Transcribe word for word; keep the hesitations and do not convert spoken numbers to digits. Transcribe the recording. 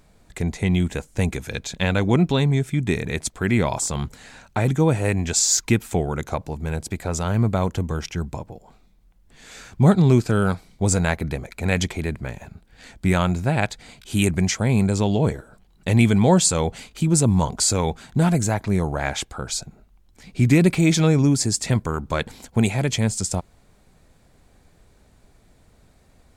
continue to think of it, and I wouldn't blame you if you did. It's pretty awesome. I'd go ahead and just skip forward a couple of minutes because I'm about to burst your bubble. Martin Luther was an academic, an educated man. Beyond that, he had been trained as a lawyer. And even more so, he was a monk, so not exactly a rash person. He did occasionally lose his temper, but when he had a chance to stop